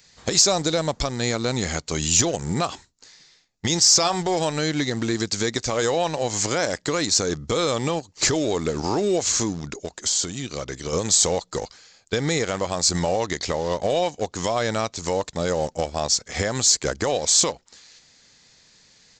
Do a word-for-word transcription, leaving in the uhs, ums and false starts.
Hejsan Dilemma-panelen, jag heter Jonna. Min sambo har nyligen blivit vegetarian och vräker i sig bönor, kål, raw food och syrade grönsaker. Det är mer än vad hans mage klarar av och varje natt vaknar jag av hans hemska gaser.